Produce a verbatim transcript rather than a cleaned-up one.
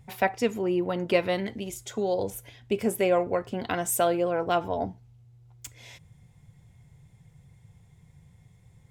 effectively when given these tools because they are working on a cellular level.